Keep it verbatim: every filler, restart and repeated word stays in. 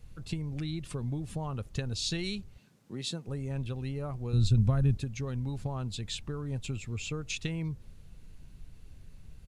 team lead for MUFON of Tennessee. Recently, Angelia was invited to join MUFON's Experiencers research team.